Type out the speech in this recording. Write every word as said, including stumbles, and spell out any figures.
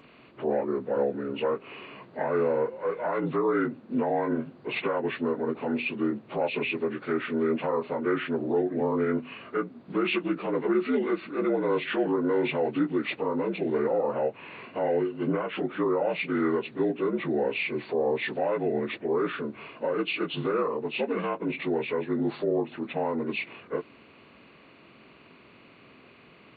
prerogative by all means. I, I, uh, I, I'm very non-establishment when it comes to the process of education, the entire foundation of rote learning. It basically kind of, I mean, if, you, if anyone that has children knows how deeply experimental they are, how, how the natural curiosity that's built into us is for our survival and exploration, uh, it's, it's there, but something happens to us as we move forward through time, and it's...